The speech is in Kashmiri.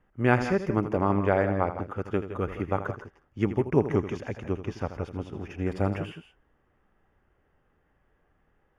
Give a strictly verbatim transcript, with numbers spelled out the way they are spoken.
مےٚ آسہِ ہا تِمن تمام جاین واتنہٕ خٲطرٕ کٲفی وقت یِم بہٕ ٹوکیو کِس اکہِ دۄہ کِس سفرس منٛز وٕچھُن یژھان چھُس